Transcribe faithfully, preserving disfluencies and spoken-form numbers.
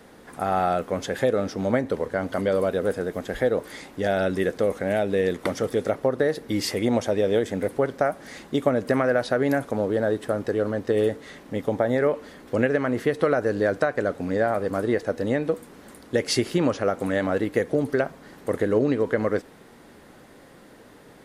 al consejero en su momento, porque han cambiado varias veces de consejero, y al director general del Consorcio de Transportes, y seguimos a día de hoy sin respuesta. Y con el tema de las Sabinas, como bien ha dicho anteriormente mi compañero, poner de manifiesto la deslealtad que la Comunidad de Madrid está teniendo. Le exigimos a la Comunidad de Madrid que cumpla, porque lo único que hemos recibido